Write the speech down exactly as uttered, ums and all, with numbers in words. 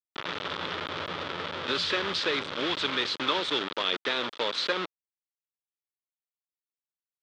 The SemSafe Water Mist Nozzle by Danfoss Sem